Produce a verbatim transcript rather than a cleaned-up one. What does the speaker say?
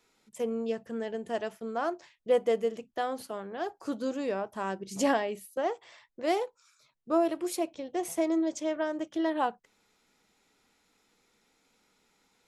senin yakınların tarafından reddedildikten sonra kuduruyor tabiri caizse ve böyle bu şekilde senin ve çevrendekiler hakkında